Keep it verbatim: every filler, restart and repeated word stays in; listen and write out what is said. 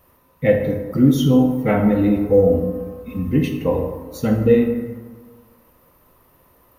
At the Crusoe family home in Bristol, Sunday.